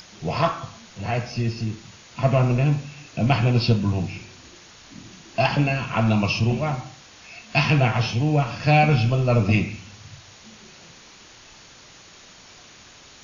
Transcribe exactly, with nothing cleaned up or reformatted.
وحق الحياه السياسيه حد عملناهم ما احنا نشبلهمش. احنا عندنا مشروع، احنا مشروع خارج من الارضين.